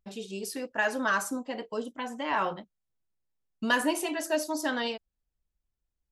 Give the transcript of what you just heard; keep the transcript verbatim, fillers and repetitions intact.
antes disso e o prazo máximo, que é depois do prazo ideal, né? Mas nem sempre as coisas funcionam.